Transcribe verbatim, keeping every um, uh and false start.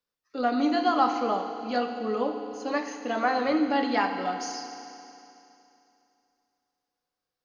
La mida de la flor i el color són extremadament variables.